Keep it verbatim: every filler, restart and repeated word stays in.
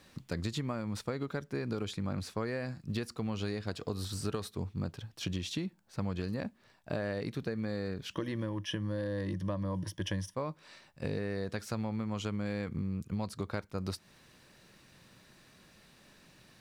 Tak, dzieci mają swojego karty, dorośli mają swoje. Dziecko może jechać od wzrostu metr trzydzieści samodzielnie e, i tutaj my szkolimy, uczymy i dbamy o bezpieczeństwo. E, tak samo my możemy m, moc go karta dostać